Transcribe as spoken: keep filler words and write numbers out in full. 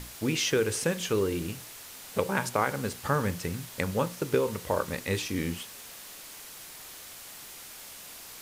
we should essentially, the last item is permitting, and once the building department issues